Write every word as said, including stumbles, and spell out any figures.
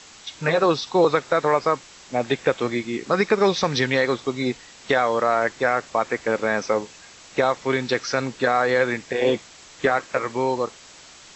नहीं तो उसको हो सकता है थोड़ा सा दिक्कत होगी कि ना दिक्कत का तो समझ नहीं आएगा उसको कि क्या हो रहा है, क्या बातें कर रहे हैं सब, क्या फुल इंजेक्शन, क्या एयर इनटेक, क्या टर्बो और